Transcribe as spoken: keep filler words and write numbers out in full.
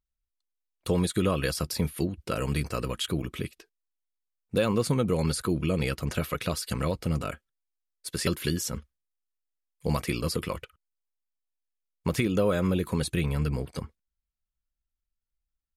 Tommy skulle aldrig ha satt sin fot där om det inte hade varit skolplikt. Det enda som är bra med skolan är att han träffar klasskamraterna där. Speciellt Flisen. Och Matilda såklart. Matilda och Emily kommer springande mot dem.